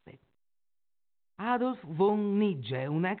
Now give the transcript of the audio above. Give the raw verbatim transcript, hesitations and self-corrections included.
Adolf von Nigge, un ex